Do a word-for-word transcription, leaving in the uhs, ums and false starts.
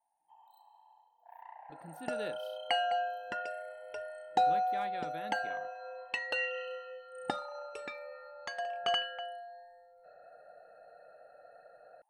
But consider this. Like Yahya of Antioch,